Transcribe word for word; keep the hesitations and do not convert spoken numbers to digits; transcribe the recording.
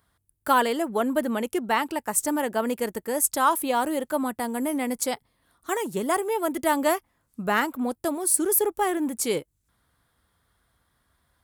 காலைல ஒன்பது மணிக்கு பேங்க்ல கஸ்டமர கவனிக்கிறதுக்கு ஸ்டாஃப் யாரும் இருக்க மாட்டாங்கன்னு நெனச்சேன். ஆனா எல்லாருமே வந்துட்டாங்க. பேங்க் மொத்தமும் சுறுசுறுப்பா இருந்துச்சு.